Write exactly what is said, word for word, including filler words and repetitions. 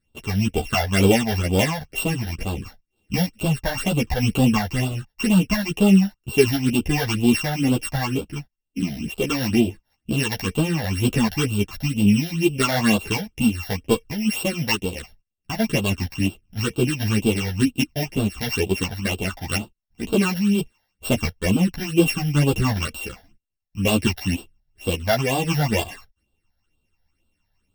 C'est mieux pour faire valoir vos avoirs, ça je l'approuve. Mais qu'est-ce qu'on fait avec ton école bancaire? Tu sais, dans le temps d'école, là, il faisait des dépôts avec vos sommes de l'expérience, là. C'était dans le dos. Et avec le temps, on était en train d'exécuter des milliers de dollars en fonds, puis je ne fais pas une seule bancaire. Avec la banque aussi, vous êtes tenu de vous interroger et aucun fonds sur vos services bancaires courants. Autrement dit, ça fait pas mal plus de sommes dans votre transaction. Banque aussi, faites valoir vos avoirs.